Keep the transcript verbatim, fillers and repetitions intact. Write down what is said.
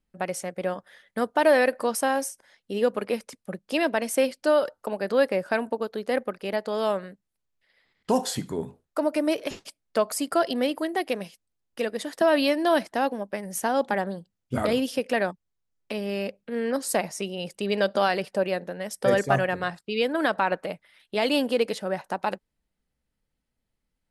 me parece, pero no paro de ver cosas y digo, ¿por qué, este- por qué me parece esto? Como que tuve que dejar un poco Twitter porque era todo, mm, Tóxico. como que me, es tóxico y me di cuenta que, me, que lo que yo estaba viendo estaba como pensado para mí. Y ahí Claro, dije, claro, eh, no sé si estoy viendo toda la historia, ¿entendés? Todo el exacto. panorama, estoy viendo una parte y alguien quiere que yo vea esta parte.